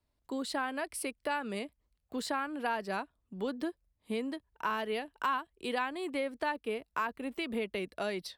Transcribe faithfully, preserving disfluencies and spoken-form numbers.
कुषाणक सिक्कामे कुषाण राजा, बुद्ध, हिन्द, आर्य आ ईरानी देवता के आकृति भेटैत अछि।